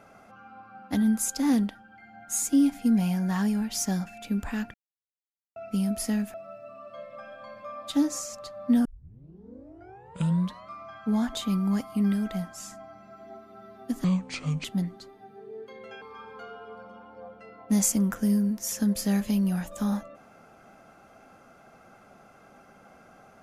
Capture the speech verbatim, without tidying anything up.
and instead see if you may allow yourself to practice the observer. Just notice and watching what you notice without judgment. This includes observing your thoughts,